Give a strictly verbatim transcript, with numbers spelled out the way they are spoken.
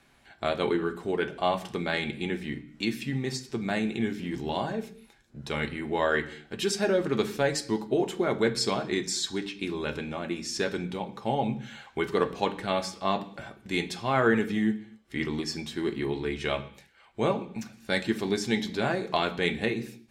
uh, that we recorded after the main interview. If you missed the main interview live, don't you worry. Just head over to the Facebook or to our website. It's switch eleven ninety-seven dot com. We've got a podcast up, the entire interview, for you to listen to at your leisure. Well, thank you for listening today. I've been Heath.